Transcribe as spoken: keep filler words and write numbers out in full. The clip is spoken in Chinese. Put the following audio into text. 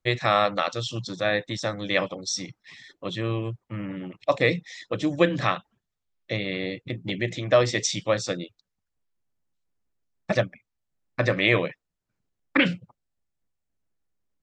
因为他拿着树枝在地上撩东西，我就嗯，OK，我就问他，诶，你有没有听到一些奇怪声音？他讲他讲没有，诶，